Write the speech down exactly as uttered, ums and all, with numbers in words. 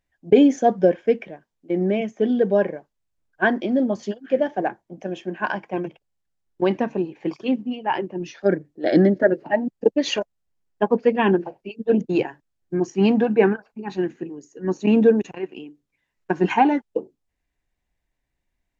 بيصدر فكره للناس اللي بره عن ان المصريين كده، فلا انت مش من حقك تعمل كده. وانت في ال- في الكيس دي لا، انت مش حر، لان انت بتخلي تشرب تاخد فكره عن المصريين دول بيئه، المصريين دول بيعملوا حاجه عشان الفلوس، المصريين دول مش عارف ايه. ففي الحاله دي